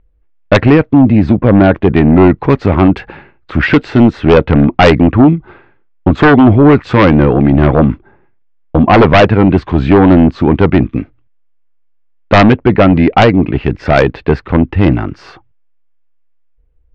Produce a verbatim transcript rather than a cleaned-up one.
erklärten die Supermärkte den Müll kurzerhand zu schützenswertem Eigentum und zogen hohe Zäune um ihn herum, um alle weiteren Diskussionen zu unterbinden. Damit begann die eigentliche Zeit des Containerns.